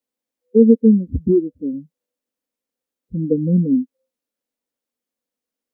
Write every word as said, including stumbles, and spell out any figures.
Everything is beautiful from the moment